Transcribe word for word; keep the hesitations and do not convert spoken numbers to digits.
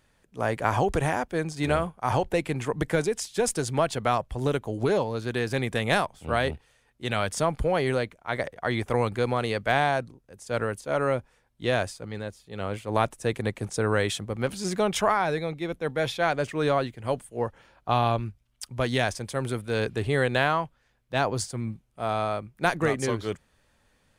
Like, I hope it happens, you yeah. know. I hope they can, dr- because it's just as much about political will as it is anything else, mm-hmm. right? You know, at some point, you're like, I got, are you throwing good money at bad, et cetera, et cetera? Yes. I mean, that's, you know, there's a lot to take into consideration. But Memphis is going to try. They're going to give it their best shot. That's really all you can hope for. Um, but, yes, in terms of the, the here and now, that was some uh, not great not news. So good.